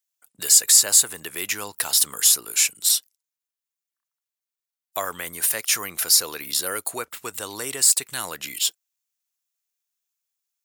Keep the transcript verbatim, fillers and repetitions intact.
The success of individual customer solutions. Our manufacturing facilities are equipped with the latest technologies.